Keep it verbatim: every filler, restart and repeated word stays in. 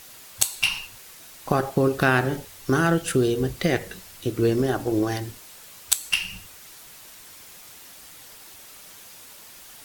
Kot pol kare maro chwe matek e dwe me abung'wen.